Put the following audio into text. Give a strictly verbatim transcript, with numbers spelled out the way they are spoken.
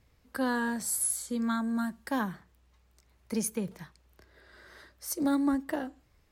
Simamaka, tristeza. Simamaka.